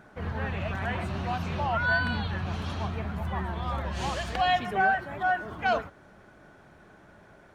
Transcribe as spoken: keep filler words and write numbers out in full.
She's a what?